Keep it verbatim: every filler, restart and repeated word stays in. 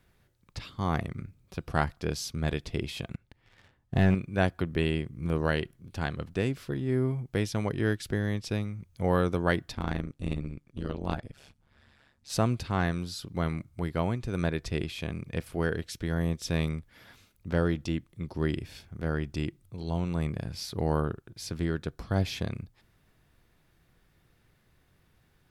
time to practice meditation. And that could be the right time of day for you based on what you're experiencing, or the right time in your life. Sometimes when we go into the meditation, if we're experiencing very deep grief, very deep loneliness, or severe depression,